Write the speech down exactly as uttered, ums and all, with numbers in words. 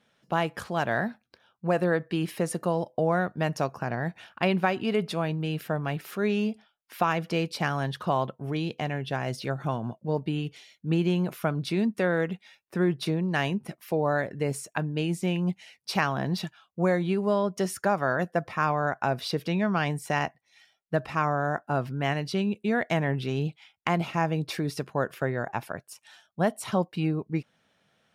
by clutter, whether it be physical or mental clutter, I invite you to join me for my free five-day challenge called Re-Energize Your Home. We'll be meeting from June third through June ninth for this amazing challenge where you will discover the power of shifting your mindset, the power of managing your energy, and having true support for your efforts. Let's help you re-